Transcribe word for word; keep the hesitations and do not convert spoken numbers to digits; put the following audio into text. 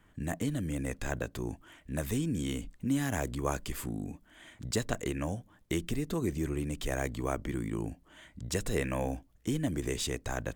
na ĩna mĩena ĩtandatũ na thĩinĩ nĩ ya rangi wa kĩbuu. Njata ĩno ĩkĩrĩtwo gĩthiũrũrĩ-inĩ kĩa rangi wa mbirũirũ. Njata ĩno ĩna mĩthece ĩtandatũ.